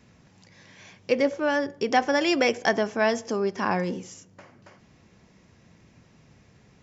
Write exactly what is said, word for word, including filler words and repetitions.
It, differ, it definitely makes a difference to retirees.